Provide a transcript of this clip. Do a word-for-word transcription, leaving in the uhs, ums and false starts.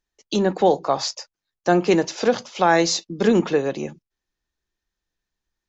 yn 'e koelkast, dan kin it fruchtfleis brún kleurje.